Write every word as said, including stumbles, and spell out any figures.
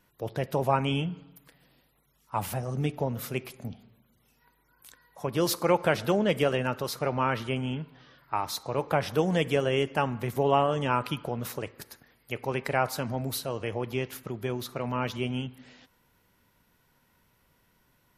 potetovaný a velmi konfliktní. Chodil skoro každou neděli na to shromáždění a skoro každou neděli tam vyvolal nějaký konflikt. Několikrát jsem ho musel vyhodit v průběhu shromáždění.